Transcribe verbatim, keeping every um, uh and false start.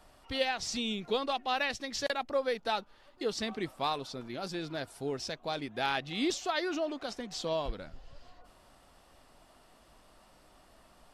É assim, quando aparece tem que ser aproveitado. E eu sempre falo, Sandrinho, às vezes não é força, é qualidade. Isso aí o João Lucas tem de sobra.